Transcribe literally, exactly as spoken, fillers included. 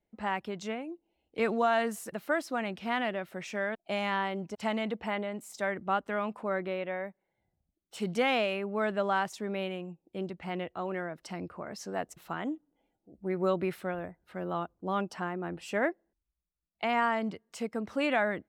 packaging. It was the first one in Canada for sure, and ten independents started bought their own corrugator. Today, we're the last remaining independent owner of TenCore, so that's fun. We will be for, for a long, long time, I'm sure. And to complete our